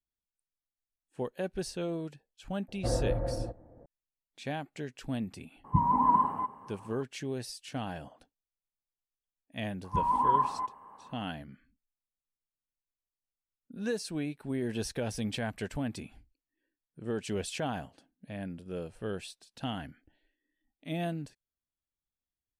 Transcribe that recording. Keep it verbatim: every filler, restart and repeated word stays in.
for episode twenty-six, chapter twenty, The Virtuous Child, and the first time. This week we are discussing chapter twenty, The Virtuous Child, and the first time. And